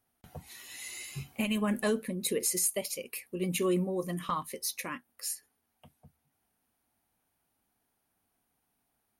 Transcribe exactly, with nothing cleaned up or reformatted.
Anyone open to its aesthetic will enjoy more than half its tracks.